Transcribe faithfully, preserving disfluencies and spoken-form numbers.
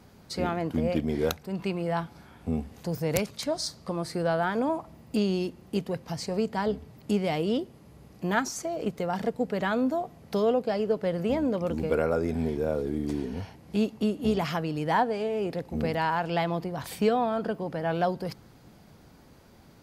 Exclusivamente, tu intimidad, eh, tu, intimidad mm. tus derechos como ciudadano y, y tu espacio vital. Y de ahí nace y te vas recuperando todo lo que ha ido perdiendo. Porque recuperar la dignidad de vivir, ¿no? Y, y, y las habilidades, y recuperar mm. la motivación, recuperar la autoestima.